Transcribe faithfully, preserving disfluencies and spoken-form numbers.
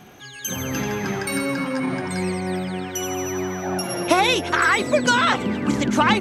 Hey, I forgot! With the tri